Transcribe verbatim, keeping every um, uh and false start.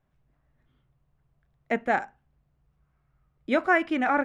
että joka ikinen